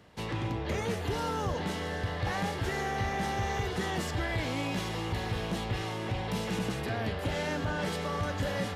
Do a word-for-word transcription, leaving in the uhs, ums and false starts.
Equal and indiscreet. Don't care much for